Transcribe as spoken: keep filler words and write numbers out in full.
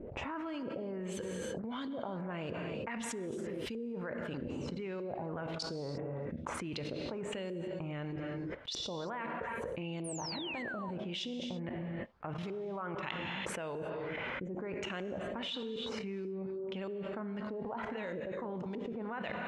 Traveling is one of my absolute favorite things to do. I love to see different places and just go relax, and I haven't been on a vacation in a very long time, so it was a great time, especially to get away from the cold weather, the cold Michigan weather.